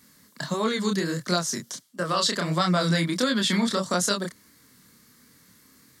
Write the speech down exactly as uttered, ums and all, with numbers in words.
הוליוודית קלאסית, דבר שכמובן בא לידי ביטוי בשימוש לאורך הסרט